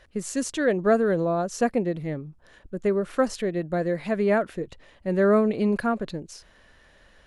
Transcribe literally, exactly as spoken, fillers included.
His sister and brother-in-law seconded him, but they were frustrated by their heavy outfit and their own incompetence.